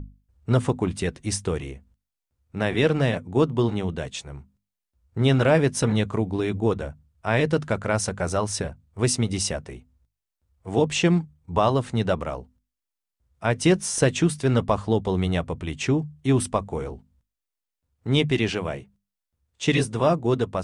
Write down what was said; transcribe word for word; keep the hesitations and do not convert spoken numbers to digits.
На факультет истории. Наверное, год был неудачным. Не нравятся мне круглые года, а этот как раз оказался восьмидесятый. В общем, баллов не добрал. Отец сочувственно похлопал меня по плечу и успокоил. Не переживай. Через два года